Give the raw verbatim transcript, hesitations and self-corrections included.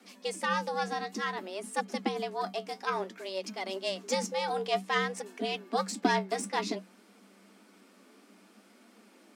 कि साल दो हज़ार अठारह में सबसे पहले वो एक अकाउंट क्रिएट करेंगे जिसमें उनके फैंस ग्रेट बुक्स पर डिस्कशन